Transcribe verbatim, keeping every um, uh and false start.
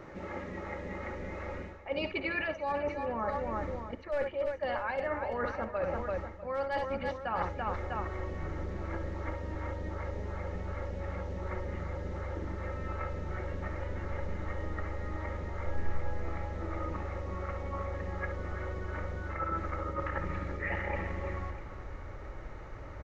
And you can do it as long as you want, until it hits the item or somebody, or unless you just stop, stop, stop.